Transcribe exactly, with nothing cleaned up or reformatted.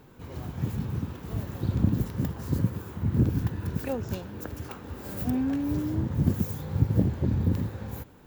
用品。うーん。